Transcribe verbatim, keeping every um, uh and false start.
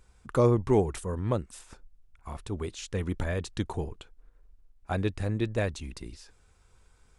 go abroad for a month, after which they repaired to court, and attended their duties.